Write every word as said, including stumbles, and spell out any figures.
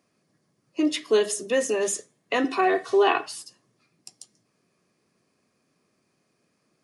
Hinchcliffe's business empire collapsed.